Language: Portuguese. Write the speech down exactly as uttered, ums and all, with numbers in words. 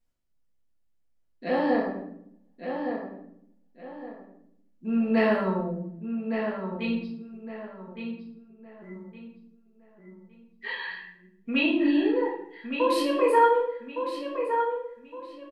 Ah, ah, ah. Não, não, Men- não, men- não, não. Menina, oxi, mas ela Menina, não. Oxi, menina, mas ela não. menina.